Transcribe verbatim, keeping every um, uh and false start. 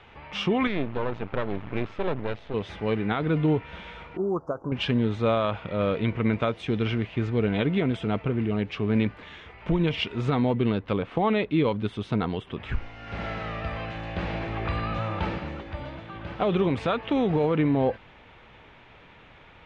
čuli, dolaze pravo iz Brisela gdje su osvojili nagradu u takmičenju za uh, implementaciju održivih izvora energije. Oni su napravili onaj čuveni punjač za mobilne telefone i ovdje su sa nama u studiju. A u drugom satu govorimo